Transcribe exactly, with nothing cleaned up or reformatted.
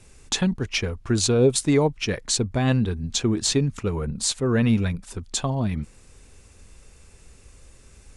Temperature preserves the objects abandoned to its influence for any length of time.